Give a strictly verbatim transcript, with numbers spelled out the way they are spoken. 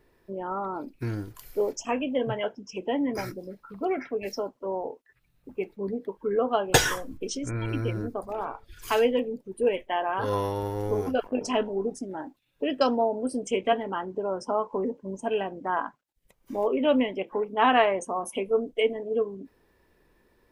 면 음. 또 자기들만의 어떤 재단을 만드는 그거를 통해서 또 이게 돈이 또 굴러가게끔 이게 시스템이 음. 되는가 봐. 사회적인 구조에 따라. 어. 우리가 그걸 잘 모르지만. 그러니까 뭐 무슨 재단을 만들어서 거기서 봉사를 한다. 뭐 이러면 이제 거기 나라에서 세금 떼는 이런